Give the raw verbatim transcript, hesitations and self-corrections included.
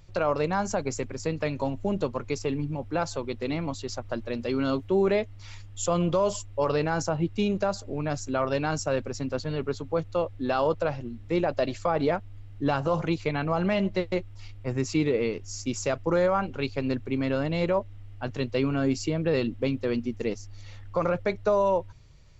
otra ordenanza que se presenta en conjunto porque es el mismo plazo que tenemos, es hasta el treinta y uno de octubre. Son dos ordenanzas distintas, una es la ordenanza de presentación del presupuesto, la otra es de la tarifaria. Las dos rigen anualmente, es decir, eh, si se aprueban, rigen del primero de enero al treinta y uno de diciembre del veinte veintitrés. Con respecto